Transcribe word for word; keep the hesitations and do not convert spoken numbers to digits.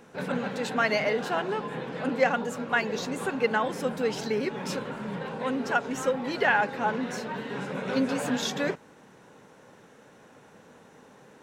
Von, durch meine Eltern und wir haben das mit meinen Geschwistern genauso durchlebt und habe mich so wiedererkannt in diesem Stück.